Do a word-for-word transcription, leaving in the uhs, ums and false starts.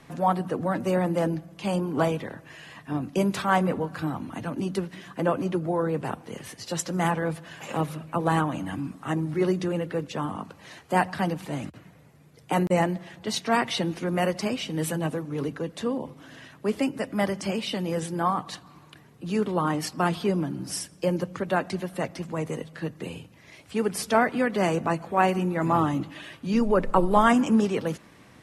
wanted that weren't there and then came later. Um, in time it will come. I don't need to I don't need to worry about this. It's just a matter of, of allowing. I'm, I'm really doing a good job. That kind of thing. And then distraction through meditation is another really good tool. We think that meditation is not utilized by humans in the productive, effective way that it could be. If you would start your day by quieting your mind, you would align immediately.